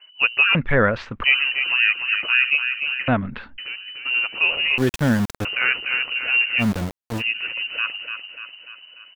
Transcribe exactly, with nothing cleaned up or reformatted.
In Paris, the Clement returned to London.